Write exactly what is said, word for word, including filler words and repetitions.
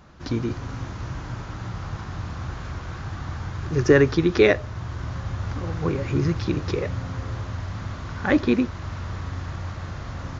Kitty. Is that a kitty cat? Oh yeah, he's a kitty cat. Hi, kitty.